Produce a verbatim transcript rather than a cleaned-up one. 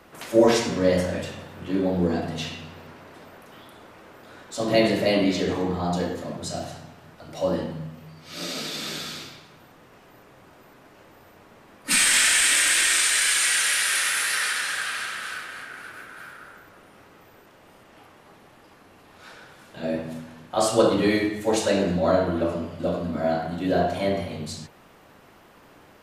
force the breath out. Do one more repetition. Sometimes I find it easier to hold my hands out in front of myself and pull in. Now, that's what you do first thing in the morning when you look in, look in the mirror, and you do that ten times.